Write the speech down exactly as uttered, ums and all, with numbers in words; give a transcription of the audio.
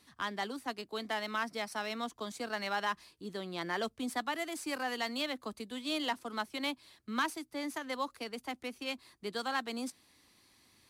andaluza, que cuenta además, ya sabemos, con Sierra Nevada y Doñana. Los pinzapares de Sierra de las Nieves constituyen las formaciones más extensas de bosque de esta especie de toda la península.